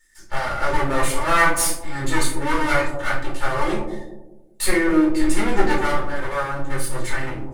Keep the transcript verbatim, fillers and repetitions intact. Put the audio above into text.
uh, other martial arts, and just real life practicality to continue the development of our own personal training.